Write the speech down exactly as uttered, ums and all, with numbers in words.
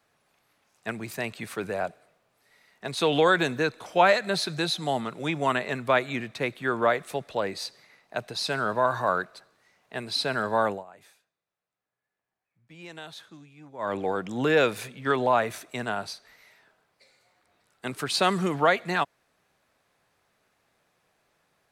And we thank you for that. And so, Lord, in the quietness of this moment, we want to invite you to take your rightful place at the center of our heart and the center of our life. Be in us who you are, Lord. Live your life in us. And for some who right now